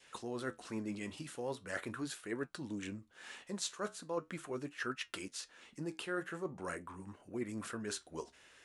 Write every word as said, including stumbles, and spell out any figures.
Clothes are cleaned again. He falls back into his favorite delusion and struts about before the church gates in the character of a bridegroom waiting for Miss Gwilt.